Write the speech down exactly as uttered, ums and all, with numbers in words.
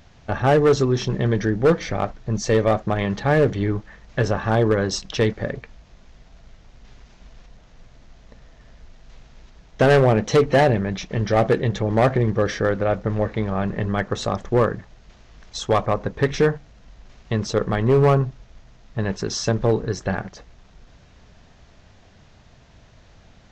a high-resolution imagery workshop and save off my entire view as a high-res JPEG. Then I want to take that image and drop it into a marketing brochure that I've been working on in Microsoft Word. Swap out the picture, insert my new one, and it's as simple as that.